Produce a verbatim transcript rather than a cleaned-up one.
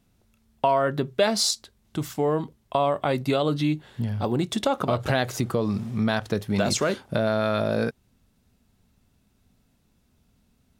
are the best to form our ideology. Yeah. And we need to talk about a practical map that we That's need. That's right. Uh,